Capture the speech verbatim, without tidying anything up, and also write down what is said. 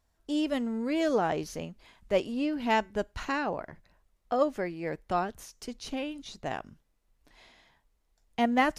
even realizing that you have the power over your thoughts to change them. And that's